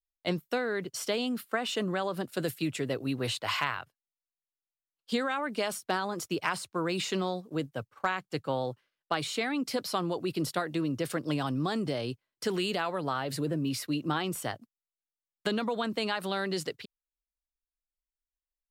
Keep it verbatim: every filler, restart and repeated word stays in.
And third, staying fresh and relevant for the future that we wish to have. Here, our guests balance the aspirational with the practical by sharing tips on what we can start doing differently on Monday to lead our lives with a Me Suite mindset. The number one thing I've learned is that people